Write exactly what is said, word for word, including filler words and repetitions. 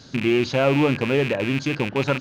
da ya sha ruwan kamar yadda abinci yakan ƙosar